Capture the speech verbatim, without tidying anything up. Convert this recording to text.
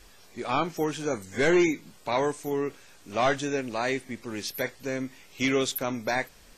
The armed forces are very powerful, larger than life. People respect them. Heroes come back.